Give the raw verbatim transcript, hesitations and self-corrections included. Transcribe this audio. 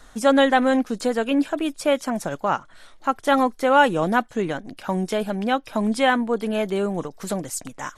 비전을 담은 구체적인 협의체 창설과 확장 억제와 연합훈련, 경제협력, 경제안보 등의 내용으로 구성됐습니다.